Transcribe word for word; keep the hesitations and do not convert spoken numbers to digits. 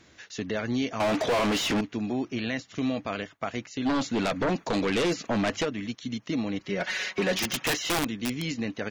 Ce dernier, à en croire M. Mutombo, est l'instrument par, par excellence de la Banque congolaise en matière de liquidité monétaire et l'adjudication des devises